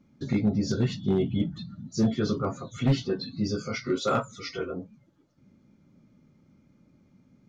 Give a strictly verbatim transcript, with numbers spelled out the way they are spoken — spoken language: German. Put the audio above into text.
gegen diese Richtlinie gibt, sind wir sogar verpflichtet, diese Verstöße abzustellen.